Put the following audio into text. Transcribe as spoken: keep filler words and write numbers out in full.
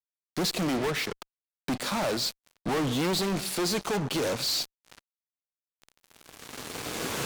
This can be worship because we're using physical gifts